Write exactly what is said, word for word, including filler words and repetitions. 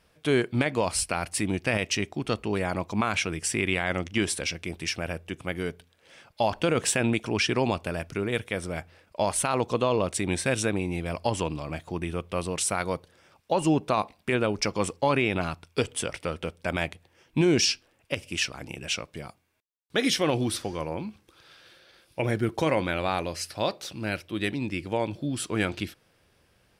Megasztár című tehetségkutatójának a második szériájának győzteseként ismerhettük meg őt. A török szentmiklósi roma telepről érkezve a Szállok a dallal című szerzeményével azonnal meghódította az országot. Azóta például csak az arénát ötször töltötte meg. Nős, egy kislány édesapja. Meg is van a húsz fogalom, amelyből Karamell választhat, mert ugye mindig van húsz olyan kifejezés,